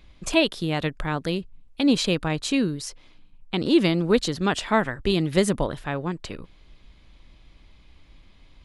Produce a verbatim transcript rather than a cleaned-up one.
Take," he added proudly, "any shape I choose, and even, which is much harder, be invisible if I want to."